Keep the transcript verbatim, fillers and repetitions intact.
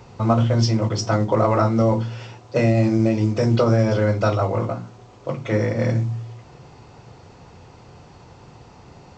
al margen, sino que están colaborando en el intento de reventar la huelga, porque